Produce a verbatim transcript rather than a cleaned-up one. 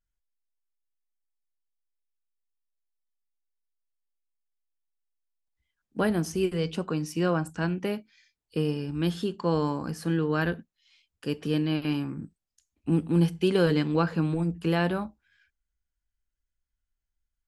Bueno, sí, de hecho coincido bastante. Eh, México es un lugar que tiene un, un estilo de lenguaje muy claro.